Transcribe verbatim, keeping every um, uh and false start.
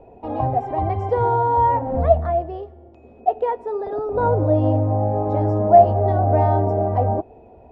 And your best friend next door. Hi, Ivy. It gets a little lonely.